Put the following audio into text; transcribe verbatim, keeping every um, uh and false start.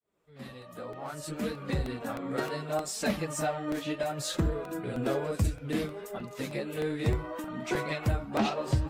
Don't want to admit it, I'm running on seconds, I'm rigid, I'm screwed. Don't know what to do, I'm thinking of you, I'm drinking up bottles.